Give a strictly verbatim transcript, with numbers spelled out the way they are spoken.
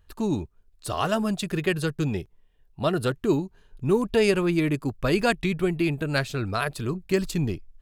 భారత్కు చాలా మంచి క్రికెట్ జట్టుంది. మన జట్టు నూట ఇరవై ఏడుకి పైగా టీ ట్వంటీ ఇంటర్నేషనల్ మ్యాచ్లు గెలిచింది.